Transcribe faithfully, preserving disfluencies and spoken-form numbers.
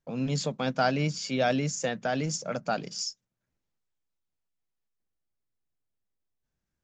उन्नीस सौ पैंतालीस, छियालीस, सैतालीस, अड़तालीस।